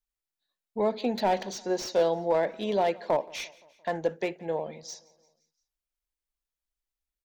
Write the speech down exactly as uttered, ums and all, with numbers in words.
Working titles for this film were Eli Kotch and The Big Noise.